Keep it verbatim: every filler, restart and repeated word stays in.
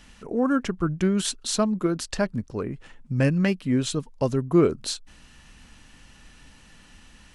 In order to produce some goods technically, men make use of other goods.